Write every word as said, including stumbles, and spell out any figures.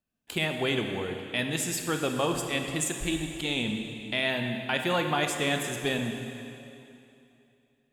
Can't Wait award, and this is for the most anticipated game, and I feel like my stance has been